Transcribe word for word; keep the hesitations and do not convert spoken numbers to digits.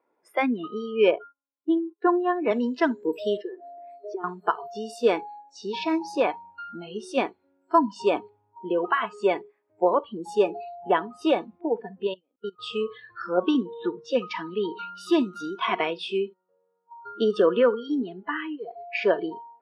三年一月，经中央人民政府批准，将宝鸡县、岐山县、梅县、凤县、留坝县、佛平县、阳县部分边缘地区合并组建成立县级太白区。一九六一年八月设立。